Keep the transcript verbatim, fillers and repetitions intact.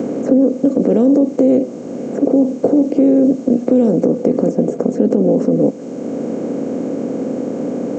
そのなんかブランドって高高級ブランドっていう感じなんですか？それともその